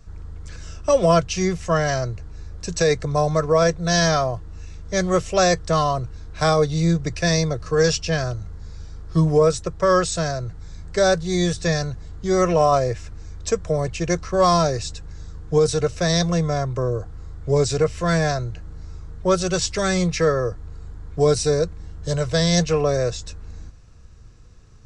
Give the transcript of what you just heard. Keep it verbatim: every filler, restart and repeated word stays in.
I want you, friend, to take a moment right now and reflect on how you became a Christian. Who was the person God used in your life to point you to Christ? Was it a family member? Was it a friend? Was it a stranger? Was it an evangelist?